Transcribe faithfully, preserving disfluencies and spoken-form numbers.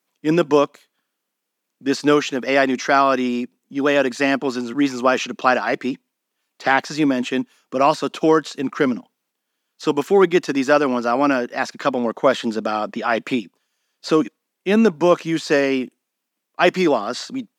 In the book, this notion of A I neutrality, you lay out examples and reasons why it should apply to I P, taxes you mentioned, but also torts and criminal. So before we get to these other ones, I want to ask a couple more questions about the I P. So in the book, you say I P laws, we